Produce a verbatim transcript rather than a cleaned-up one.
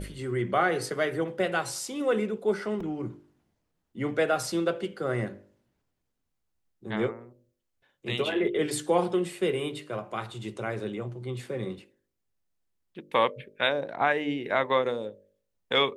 de ribeye, você vai ver um pedacinho ali do coxão duro e um pedacinho da picanha. Entendeu? Ah, Então entendi. ele- eles cortam diferente, aquela parte de trás ali é um pouquinho diferente. Que top. É, aí, agora, eu,